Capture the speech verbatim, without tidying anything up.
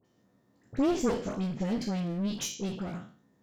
Please look for infant when you reach Agra.